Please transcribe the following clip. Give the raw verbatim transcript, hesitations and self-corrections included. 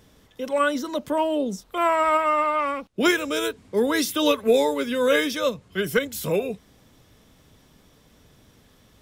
It lies in the proles. Ah! Wait a minute. Are we still at war with Eurasia? I think so.